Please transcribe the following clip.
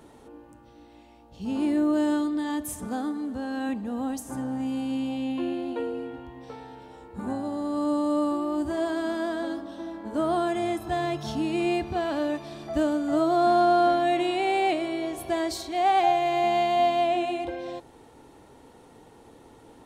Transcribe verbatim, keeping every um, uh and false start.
He will not slumber nor sleep. Oh, the Lord is thy keeper, the Lord is thy shade.